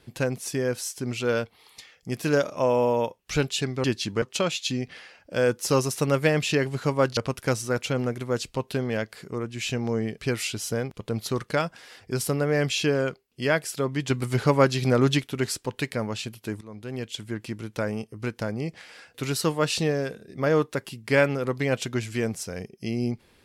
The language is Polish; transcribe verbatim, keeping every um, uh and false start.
intencje z tym, że nie tyle o przedsiębiorstwie dzieci, bo twórczości, co zastanawiałem się, jak wychować. Podcast zacząłem nagrywać po tym, jak urodził się mój pierwszy syn, potem córka i zastanawiałem się, jak zrobić, żeby wychować ich na ludzi, których spotykam właśnie tutaj w Londynie czy w Wielkiej Brytanii, Brytanii, którzy są właśnie, mają taki gen robienia czegoś więcej i